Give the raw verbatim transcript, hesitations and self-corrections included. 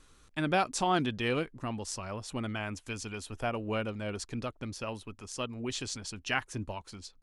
And about time to do it, grumbles Silas, when a man's visitors without a word of notice conduct themselves with the sudden viciousness of Jackson boxers.